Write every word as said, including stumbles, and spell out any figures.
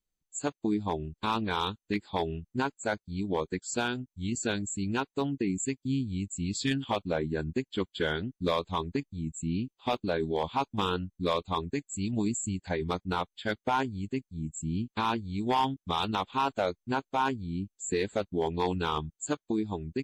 七貝熊、阿雅、狄熊、厄澤爾和狄商。以上是厄東地色伊爾子孫曷黎人的族長。羅堂的兒子曷黎和赫曼。羅堂的姊妹是提默納、卓巴爾的兒子阿爾汪、馬納哈特、厄巴爾、舍弗和奧南。七貝熊的